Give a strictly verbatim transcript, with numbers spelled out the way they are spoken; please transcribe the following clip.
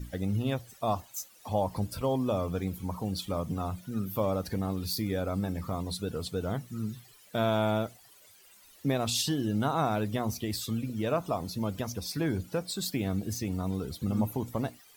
lägenhet att ha kontroll över informationsflödena mm. för att kunna analysera människan och så vidare och så vidare. Mm. Uh, medan Kina är ett ganska isolerat land som har ett ganska slutet system i sin analys, men mm. de har fortfarande